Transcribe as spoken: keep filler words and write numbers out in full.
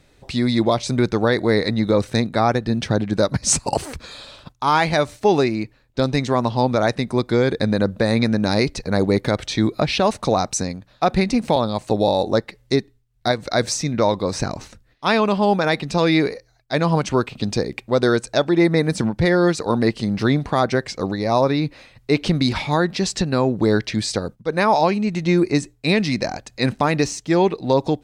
you, you watch them do it the right way, and you go, thank God I didn't try to do that myself. I have fully done things around the home that I think look good, and then a bang in the night, and I wake up to a shelf collapsing, a painting falling off the wall. Like it, I've I've seen it all go south. I own a home, and I can tell you, I know how much work it can take. Whether it's everyday maintenance and repairs or making dream projects a reality, it can be hard just to know where to start. But now all you need to do is Angie that and find a skilled local